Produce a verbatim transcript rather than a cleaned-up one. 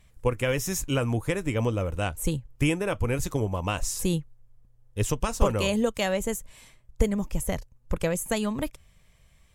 Porque a veces las mujeres, digamos la verdad, sí. tienden a ponerse como mamás. Sí. ¿Eso pasa Porque o no? Porque es lo que a veces tenemos que hacer. Porque a veces hay hombres